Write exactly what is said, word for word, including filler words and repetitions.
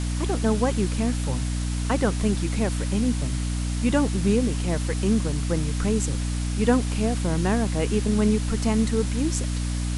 I don't know what you care for. I don't think you care for anything. You don't really care for England when you praise it. You don't care for America even when you pretend to abuse it.